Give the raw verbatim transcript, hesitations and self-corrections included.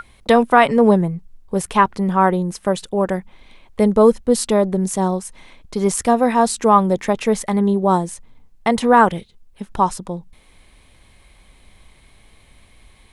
"Don't frighten the women," was Captain Harding's first order. Then both bestirred themselves to discover how strong the treacherous enemy was, and to rout it, if possible.